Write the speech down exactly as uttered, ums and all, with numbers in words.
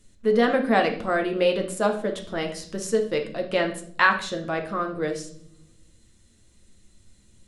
The Democratic Party made its suffrage plank specific against action by Congress.